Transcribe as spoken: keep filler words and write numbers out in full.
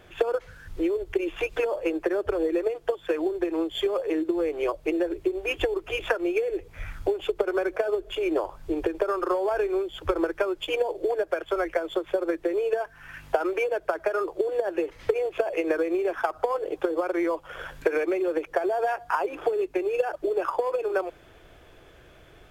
y un triciclo, entre otros elementos, según denunció el dueño. En, la, en dicha Urquiza, Miguel, un supermercado chino. Intentaron robar en un supermercado chino, una persona alcanzó a ser detenida. También atacaron una despensa en la avenida Japón, esto es barrio Remedios de Escalada. Ahí fue detenida una joven, una mujer